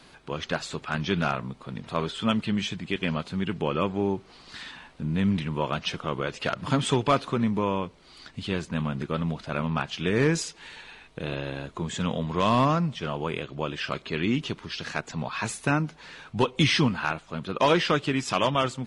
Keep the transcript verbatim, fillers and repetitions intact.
باش دست و پنجه نرم میکنیم. تابستون هم که میشه دیگه قیمتا میره بالا و نمیدونیم واقعا چه کار باید کرد. میخوایم صحبت کنیم با یکی از نمایندگان محترم مجلس، کمیسیون عمران، جناب آقای اقبال شاکری که پشت خط ما هستند. با ایشون حرف خواهیم زد. آقای شاکری سلام عرض